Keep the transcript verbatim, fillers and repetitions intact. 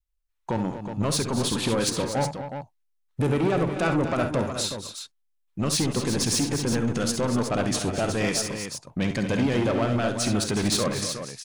¿Cómo? No sé cómo surgió esto. Oh. Debería adoptarlo para todos. No siento que necesite tener un trastorno para disfrutar de esto. Me encantaría ir a Walmart sin los televisores.